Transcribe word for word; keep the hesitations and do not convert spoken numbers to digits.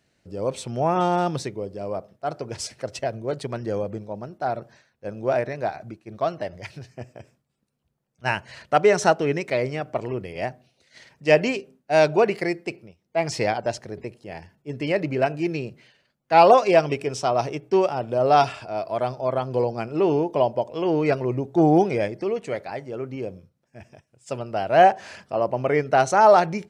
Jawab semua mesti gue jawab. Ntar tugas kerjaan gue cuman jawabin komentar. Dan gue akhirnya nggak bikin konten kan. Nah tapi yang satu ini kayaknya perlu deh ya. Jadi uh, gue dikritik nih. Thanks ya atas kritiknya. Intinya dibilang gini. Kalau yang bikin salah itu adalah uh, orang-orang golongan lu, kelompok lu yang lu dukung ya itu lu cuek aja, lu diem. Sementara kalau pemerintah salah di